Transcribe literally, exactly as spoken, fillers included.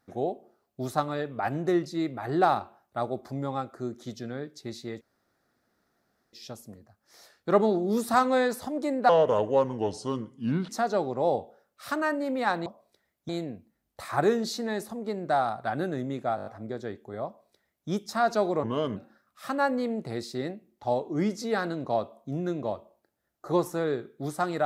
그리고 우상을 만들지 말라라고 분명한 그 기준을 제시해 주셨습니다. 여러분, 우상을 섬긴다라고 하는 것은 일차적으로 하나님이 아닌 다른 신을 섬긴다라는 의미가 담겨져 있고요. 이차적으로는 하나님 대신 더 의지하는 것, 있는 것, 그것을 우상이라